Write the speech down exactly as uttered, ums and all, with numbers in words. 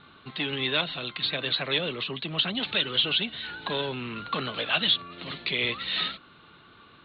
continuidad al que se ha desarrollado en los últimos años, pero eso sí, con, con novedades, porque